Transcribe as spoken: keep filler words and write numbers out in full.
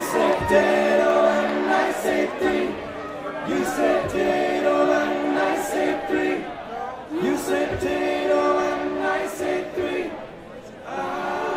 said ditto and I say three. You said ditto and I say three. You said ditto and I say three.